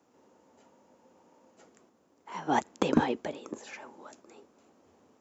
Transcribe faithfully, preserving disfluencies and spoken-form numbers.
вот ты мой принц животный